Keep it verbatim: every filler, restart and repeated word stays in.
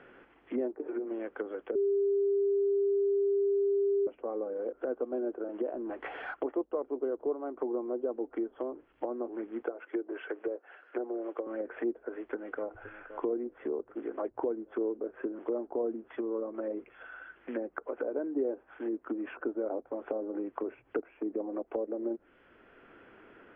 Ilyen körülmények között vállalja, tehát a menetrendje ennek. Most ott tartunk, hogy a kormányprogram nagyjából kész van, vannak még vitás kérdések, de nem olyanok, amelyek szétfeszítenék a koalíciót. Ugye nagy koalícióról beszélünk, olyan koalícióról, amelynek az er em dé es nélkül is közel hatvan százalékos többsége van a parlament.